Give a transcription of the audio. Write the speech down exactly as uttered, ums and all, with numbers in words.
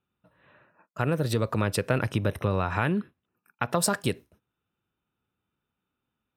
karena terjebak kemacetan akibat kelelahan atau sakit.